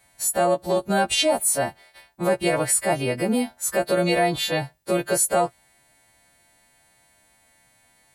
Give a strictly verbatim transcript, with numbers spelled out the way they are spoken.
Стала плотно общаться, во-первых, с коллегами, с которыми раньше только стал